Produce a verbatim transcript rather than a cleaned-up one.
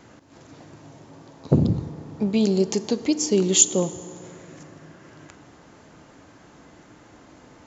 belle ты тупица или что